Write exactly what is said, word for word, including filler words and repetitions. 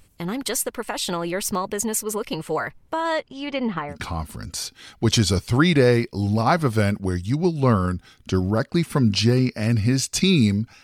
And I'm just the professional your small business was looking for. But you didn't hire me. Conference, which is a three-day live event where you will learn directly from Jay and his team